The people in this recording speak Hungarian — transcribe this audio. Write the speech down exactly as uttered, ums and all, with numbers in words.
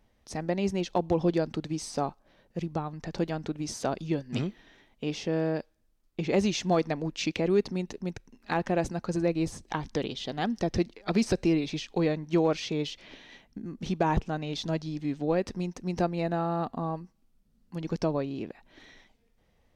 szembenézni, és abból hogyan tud vissza rebound, tehát hogyan tud visszajönni. Mm. És, és ez is majdnem úgy sikerült, mint, mint Alcaraznak az az egész áttörése, nem? Tehát, hogy a visszatérés is olyan gyors és hibátlan és nagyívű volt, mint, mint amilyen a, a mondjuk a tavalyi éve.